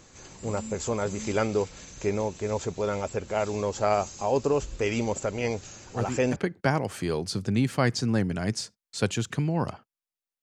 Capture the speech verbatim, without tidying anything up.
unas personas vigilando que no, que no se puedan acercar unos a, a otros. Pedimos también a la gente. Epic battlefields of the Nephites and Lamanites, such as Cumorah.